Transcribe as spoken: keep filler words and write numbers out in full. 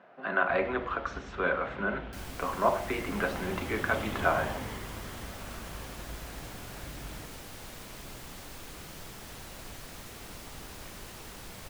eine eigene Praxis zu eröffnen, doch noch fehlt ihm das nötige Kapital.